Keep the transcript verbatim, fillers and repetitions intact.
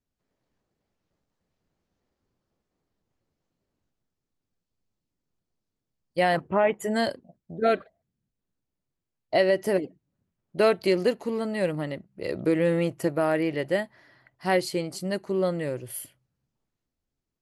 Yani Python'ı dört evet evet dört yıldır kullanıyorum, hani e, bölümüm itibariyle de her şeyin içinde kullanıyoruz.